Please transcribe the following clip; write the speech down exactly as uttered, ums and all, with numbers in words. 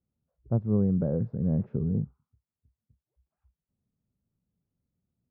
That's really embarrassing, actually.